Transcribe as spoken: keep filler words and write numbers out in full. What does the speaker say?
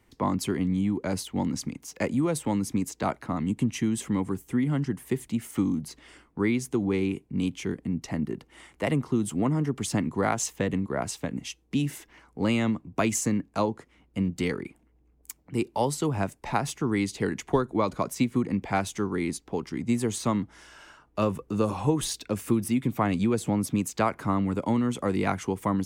sponsor in U S Wellness Meats. At U S wellness meats dot com, you can choose from over three hundred fifty foods raised the way nature intended. That includes one hundred percent grass-fed and grass-finished beef, lamb, bison, elk, and dairy. They also have pasture-raised heritage pork, wild-caught seafood, and pasture-raised poultry. These are some of the host of foods that you can find at U S wellness meats dot com, where the owners are the actual farmers